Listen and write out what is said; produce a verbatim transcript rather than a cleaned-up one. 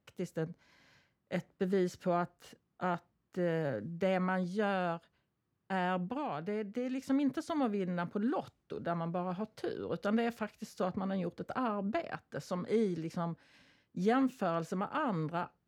faktiskt ett, ett bevis på att, att det man gör är bra. Det, det är liksom inte som att vinna på lotto där man bara har tur, utan det är faktiskt så att man har gjort ett arbete som i liksom jämförelse med andra